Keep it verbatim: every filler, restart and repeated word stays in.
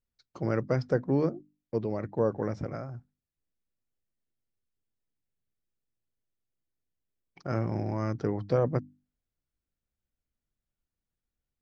¿Comer pasta cruda o tomar Coca-Cola salada? Ah, ¿te gusta la pasta?